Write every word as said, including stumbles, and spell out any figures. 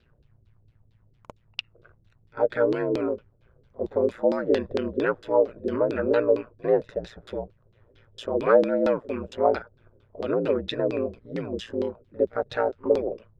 Akamman mu no, ɔkɔmfo yɛ ntamgyinafo de ma nananom ne ateasefo. Sɛ ɔman no yɛ mfomso a, ɔno na ogyina mu yi mmusuo de pata ma wɔn.